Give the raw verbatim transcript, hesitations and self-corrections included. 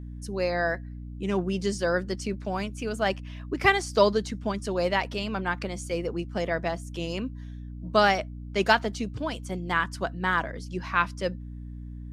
where, you know, we deserved the two points. He was like, we kind of stole the two points away that game. I'm not going to say that we played our best game, but they got the two points, and that's what matters. You have to